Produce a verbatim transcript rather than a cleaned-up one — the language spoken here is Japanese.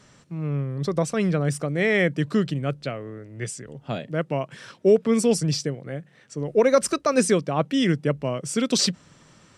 うんそれダサいんじゃないですかねっていう空気になっちゃうんですよ、はい、やっぱオープンソースにしてもねその俺が作ったんですよってアピールってやっぱすると失